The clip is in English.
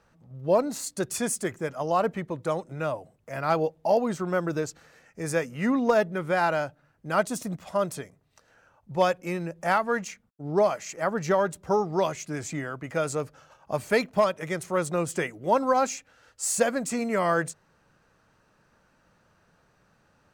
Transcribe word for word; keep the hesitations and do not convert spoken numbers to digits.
One statistic that a lot of people don't know, and I will always remember this, is that you led Nevada not just in punting, but in average rush, average yards per rush this year because of a fake punt against Fresno State. One rush, seventeen yards.